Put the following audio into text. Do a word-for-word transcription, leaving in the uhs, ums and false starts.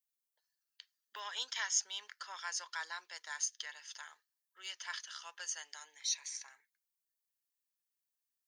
با این تصمیم کاغذ و قلم به دست گرفتم. روی تخت خواب زندان نشستم.